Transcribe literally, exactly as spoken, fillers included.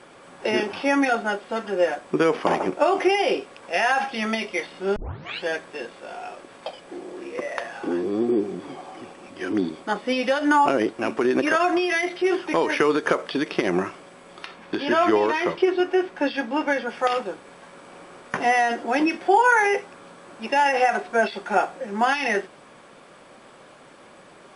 And Cameo's not subbed to that. They'll find it. Okay. After you make your smoothie, check this out. Ooh, yeah. Ooh, yummy. Now see, you don't know. All right, now put it in the you cup. You don't need ice cubes. Oh, show the cup to the camera. This you is your cup. You don't need ice cubes with this because your blueberries were frozen. And when you pour it, you got to have a special cup. And mine is